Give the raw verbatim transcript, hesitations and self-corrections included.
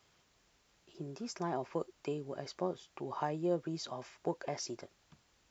in this line of work they were exposed to higher risk of work accidents